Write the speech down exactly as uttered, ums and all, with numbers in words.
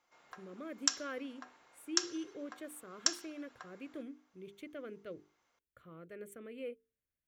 मम अधिकारी C E ओ च साहसेन खादितुं निश्चितवन्तौ। खादनसमये